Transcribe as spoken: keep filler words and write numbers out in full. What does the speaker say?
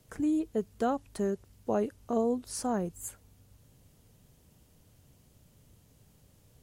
quickly adopted by all sides.